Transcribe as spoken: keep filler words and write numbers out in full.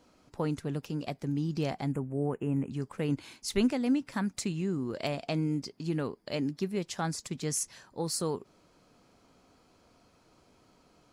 point, we're looking at the media and the war in Ukraine. Zwinka, let me come to you uh, and, you know, and give you a chance to just also